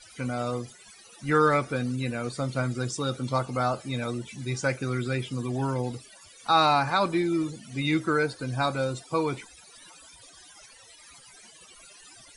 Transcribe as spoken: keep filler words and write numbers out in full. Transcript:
of Europe, and you know sometimes they slip and talk about you know the, the secularization of the world. Uh, how do the Eucharist and how does poetry